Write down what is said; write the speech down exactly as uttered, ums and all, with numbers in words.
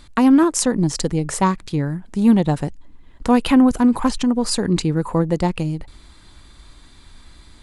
I am not certain as to the exact year, the unit of it, though I can with unquestionable certainty record the decade.